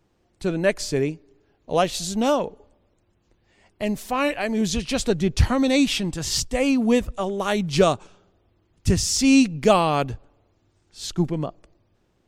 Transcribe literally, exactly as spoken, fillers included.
to the next city? Elisha says, no. And find, I mean, it was just a determination to stay with Elijah, to see God scoop him up.